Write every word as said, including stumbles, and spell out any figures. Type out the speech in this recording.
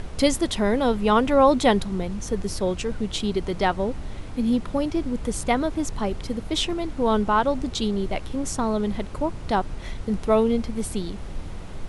"'Tis the turn of yonder old gentleman," said the soldier who cheated the devil, and he pointed with the stem of his pipe to the fisherman who unbottled the genie that King Solomon had corked up and thrown into the sea.